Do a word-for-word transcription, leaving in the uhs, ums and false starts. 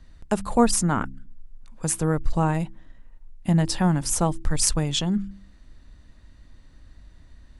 "Of course not," was the reply, in a tone of self-persuasion.